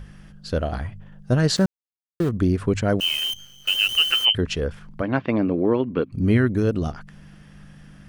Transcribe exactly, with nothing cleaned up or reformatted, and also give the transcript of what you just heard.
said I. Then I sent of beef which I kerchief by nothing in the world but mere good luck.